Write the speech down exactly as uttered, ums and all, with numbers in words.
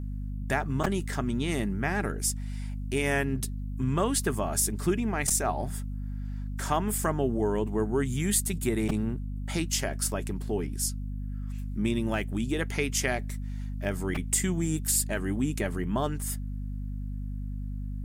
That money coming in matters. And most of us, including myself, come from a world where we're used to getting paychecks like employees. Meaning like we get a paycheck every two weeks, every week, every month.